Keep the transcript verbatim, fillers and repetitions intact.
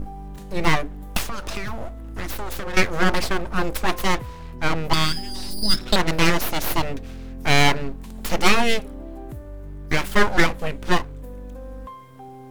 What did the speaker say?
you know, fuck you. I saw some of that rubbish on, on Twitter, and uh, kind of analysis, and um, today I felt like we put